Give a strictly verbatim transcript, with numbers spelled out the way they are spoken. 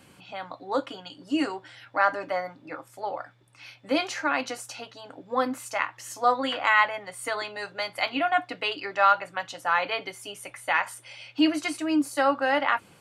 him looking at you rather than your floor. Then try just taking one step. Slowly add in the silly movements, and you don't have to bait your dog as much as I did to see success. He was just doing so good after